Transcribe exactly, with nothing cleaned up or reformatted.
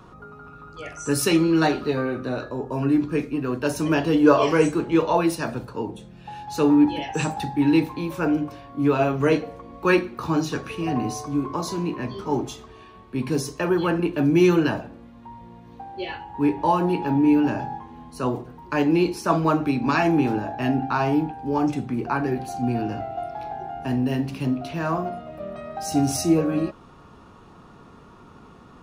Yes. The same like the, the Olympic, you know, doesn't matter, you are yes. very good, you always have a coach. So we yes. have to believe even you are a very great concert pianist, you also need a coach because everyone yeah. needs a Mueller. Yeah. We all need a Mueller. So I need someone be my Mueller and I want to be others' Mueller. And then can tell sincerely